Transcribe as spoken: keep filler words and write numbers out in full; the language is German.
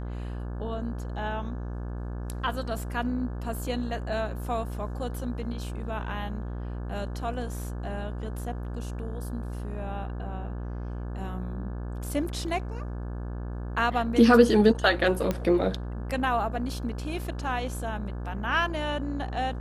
Und ähm, also das kann passieren. Äh, vor, vor kurzem bin ich über ein äh, tolles äh, Rezept gestoßen für äh, ähm, Zimtschnecken. Aber mit, die habe ich im Winter ganz oft gemacht. Genau, aber nicht mit Hefeteig, sondern mit Bananenteig